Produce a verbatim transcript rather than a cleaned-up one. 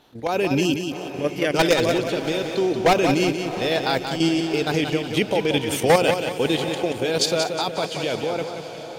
Guarani, aliás, loteamento Guarani, né, aqui na região de Palmeira de Fora, onde a gente conversa a partir de agora